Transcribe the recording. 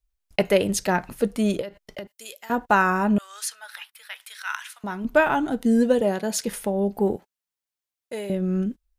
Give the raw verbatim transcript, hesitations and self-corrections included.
af dagens gang, fordi at, at det er bare noget, som er rigtig, rigtig rart for mange børn at vide, hvad det er, der skal foregå. Øhm,